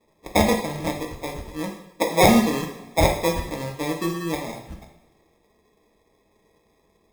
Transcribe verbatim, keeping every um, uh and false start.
Everything has its places, but one day, that place will never be here.